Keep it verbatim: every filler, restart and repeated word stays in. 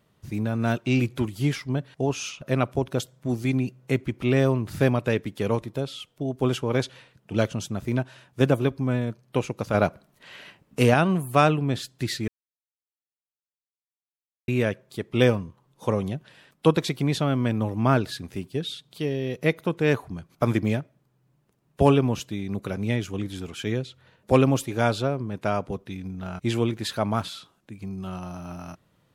είναι να λειτουργήσουμε ως ένα podcast που δίνει επιπλέον θέματα επικαιρότητας που πολλές φορές, τουλάχιστον στην Αθήνα, δεν τα βλέπουμε τόσο καθαρά. Εάν βάλουμε στη σειρά και πλέον χρόνια, τότε ξεκινήσαμε με νορμάλ συνθήκες και έκτοτε έχουμε πανδημία, πόλεμο στην Ουκρανία, εισβολή της Ρωσίας, πόλεμο στη Γάζα μετά από την εισβολή της Χαμάς την